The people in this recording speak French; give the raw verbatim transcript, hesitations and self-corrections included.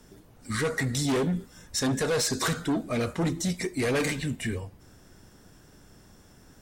Jacques Guilhem s'intéresse très tôt à la politique et à l'agriculture.